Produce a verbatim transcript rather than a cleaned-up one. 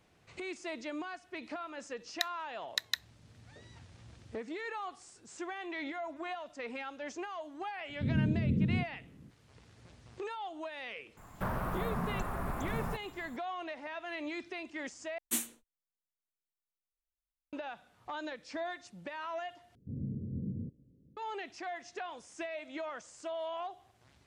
He said, you must become as a child. If you don't surrender your will to Him, there's no way you're going to make it in. No way. You think, you think you're going to heaven and you think you're saved on the, on the church ballot? Going to church don't save your soul.